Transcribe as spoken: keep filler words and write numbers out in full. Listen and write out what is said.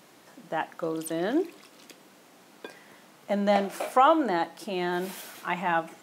That goes in. And then from that can, I have